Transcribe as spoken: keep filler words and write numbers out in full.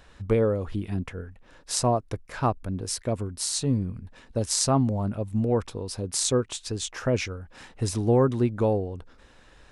Barrow he entered, sought the cup, and discovered soon that someone of mortals had searched his treasure, his lordly gold.